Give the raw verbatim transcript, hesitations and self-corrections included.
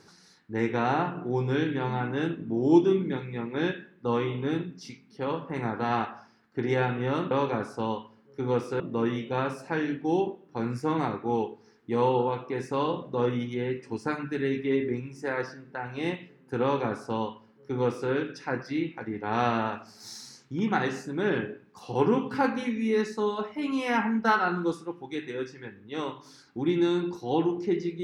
내가 오늘 명하는 모든 명령을 너희는 지켜 행하라. 그리하면 들어가서 그것을 너희가 살고 번성하고 여호와께서 너희의 조상들에게 맹세하신 땅에 들어가서 그것을 차지하리라. 이 말씀을 거룩하기 위해서 행해야 한다라는 것으로 보게 되어지면요, 우리는 거룩해지기